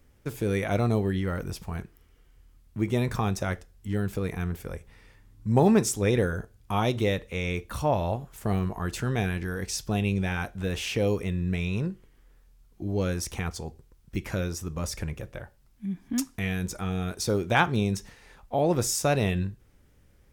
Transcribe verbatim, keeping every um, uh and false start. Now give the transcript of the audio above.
to Philly. I don't know where you are at this point. We get in contact. You're in Philly. I'm in Philly. Moments later, I get a call from our tour manager explaining that the show in Maine was canceled because the bus couldn't get there. Mm-hmm. And uh, so that means all of a sudden